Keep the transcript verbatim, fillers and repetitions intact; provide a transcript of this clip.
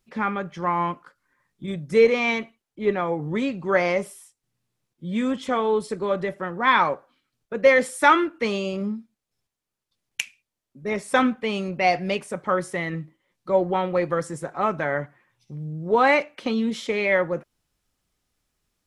become a drunk. You didn't, you know, regress. You chose to go a different route. But there's something, there's something that makes a person go one way versus the other. What can you share with